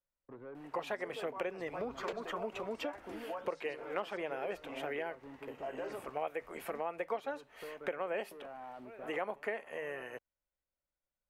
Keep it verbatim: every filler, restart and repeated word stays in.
Cosa que me sorprende mucho, mucho, mucho, mucho, porque no sabía nada de esto, no sabía que informaban de, informaban de cosas, pero no de esto. Digamos que... Eh,